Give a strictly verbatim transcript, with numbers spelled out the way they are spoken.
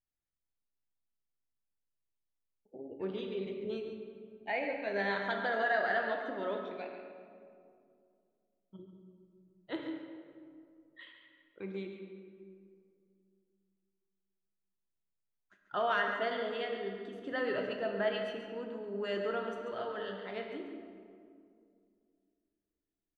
وقولي لي الاثنين. ايوه، فانا هحضر ورقه وقلم واكتب وراكي بقى. قولي لي. اه، عارفاه، اللي هي الكيس كده بيبقى فيه جمبري وسي فود وذره مسلوقه والحاجات دي.